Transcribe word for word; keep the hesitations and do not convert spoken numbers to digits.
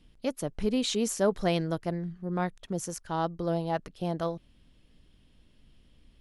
"It's a pity she's so plain-looking," remarked Missus Cobb, blowing out the candle.